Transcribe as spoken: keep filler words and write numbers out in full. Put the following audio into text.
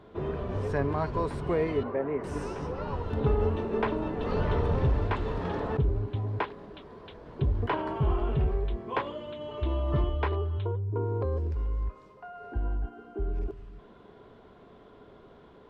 San Marco Square in Venice.